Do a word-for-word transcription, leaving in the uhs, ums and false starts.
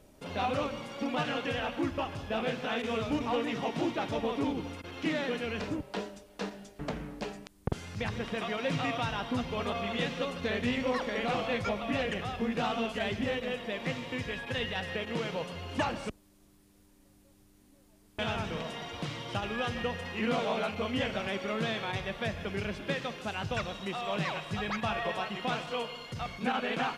Cabrón, tu madre no tiene la culpa de haber traído al mundo a un hijo puta como tú. ¿Quién coño eres tú? Me haces ser violento y para tu conocimiento te digo que no te conviene. Cuidado que ahí viene el cemento y te estrellas de nuevo. Falso. Saludando y luego hablando mierda, no hay problema. En efecto, mi respeto para todos mis colegas. Sin embargo, para ti falso, nada de nada.